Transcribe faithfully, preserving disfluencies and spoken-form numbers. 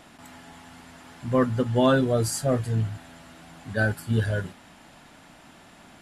But the boy was certain that he had won.